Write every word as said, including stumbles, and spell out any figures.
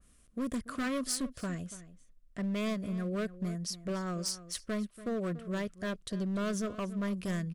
With a cry of surprise, a man in a workman's blouse sprang forward right up to the muzzle of my gun.